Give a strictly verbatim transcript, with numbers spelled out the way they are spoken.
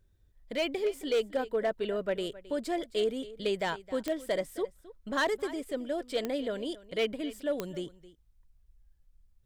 Red hills లేక్గా కూడా పిలువబడే పుఝల్ ఏరి లేదా పుఝల్ సరస్సు భారతదేశంలో చెన్నైలోని రెడ్ హిల్స్లో ఉంది.